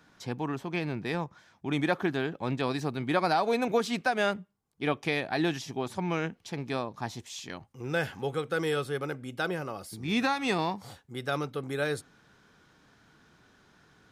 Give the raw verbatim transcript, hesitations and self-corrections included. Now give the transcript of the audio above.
제보를 소개했는데요. 우리 미라클들 언제 어디서든 미라가 나오고 있는 곳이 있다면 이렇게 알려주시고 선물 챙겨 가십시오. 네, 목격담에 이어서 이번에 미담이 하나 왔습니다. 미담이요? 미담은 또 미라에서